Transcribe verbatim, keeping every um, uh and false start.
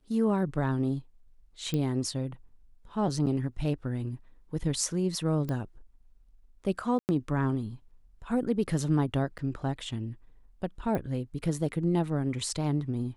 "You are, Brownie," she answered, pausing in her papering, with her sleeves rolled up. "They called me Brownie, partly because of my dark complexion, but partly because they could never understand me.